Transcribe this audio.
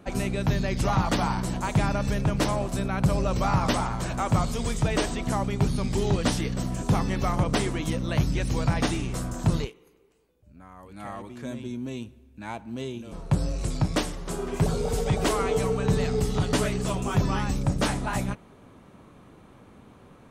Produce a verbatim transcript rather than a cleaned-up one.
Like niggas and they drive by. I got up in them hoes and I told her bye bye. About two weeks later she called me with some bullshit, talking about her period late. Guess what I did? Click. No, it, no, it couldn't be me. Not me. No. Big Y on my left, Andre's on my right. Act like